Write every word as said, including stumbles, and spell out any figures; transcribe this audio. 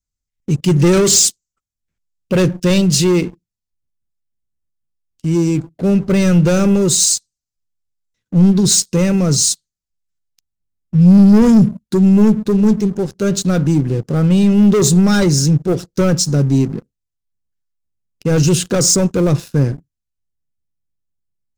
e que Deus pretende que compreendamos um dos temas muito, muito, muito importantes na Bíblia. Para mim, um dos mais importantes da Bíblia, que é a justificação pela fé.